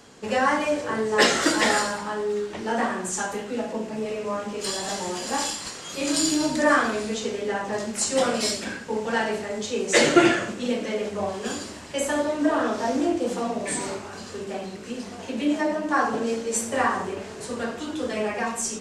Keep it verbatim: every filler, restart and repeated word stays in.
Legale alla, alla, alla danza, per cui l'accompagneremo anche con la camorra. E l'ultimo brano invece della tradizione popolare francese, Il est belle et bonne, è stato un brano talmente famoso a quei tempi che veniva cantato nelle strade, soprattutto dai ragazzi